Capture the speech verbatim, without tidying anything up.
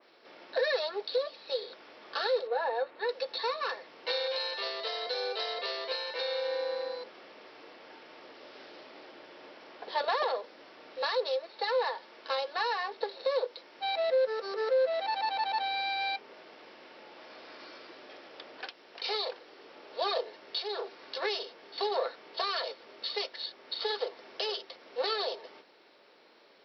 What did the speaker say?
I'm Casey. I love the guitar. Hello, my name is Stella. I love the flute. Ten. One, two, three, four, five, six, seven, eight, nine.